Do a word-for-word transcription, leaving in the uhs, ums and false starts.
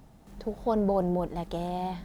ทุกคนบ่นหมดแหละแก